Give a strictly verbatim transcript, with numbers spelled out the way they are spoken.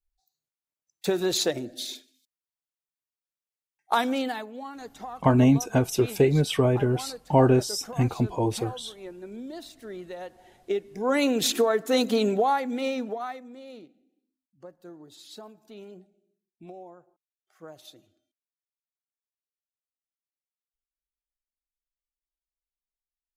to the saints. I mean, I want to talk are named after Jesus. famous writers, artists, and composers. And the mystery that it brings to our thinking, why me, why me? But there was something more pressing.